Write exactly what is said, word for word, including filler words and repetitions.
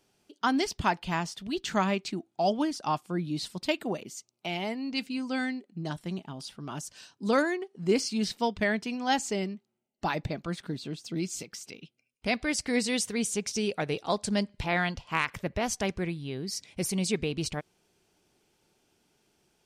On this podcast, we try to always offer useful takeaways. And if you learn nothing else from us, learn this useful parenting lesson by Pampers Cruisers three sixty. Pampers Cruisers three sixty are the ultimate parent hack, the best diaper to use as soon as your baby starts.